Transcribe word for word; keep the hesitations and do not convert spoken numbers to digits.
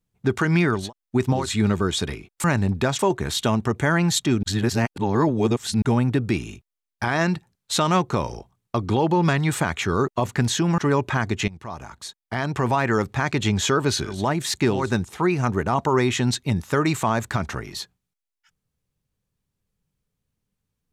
The premier with Moores University, and thus focused on preparing students as Adler was going to be. And Sunoco, a global manufacturer of consumer material packaging products and provider of packaging services, life skills, more than three hundred operations in thirty-five countries.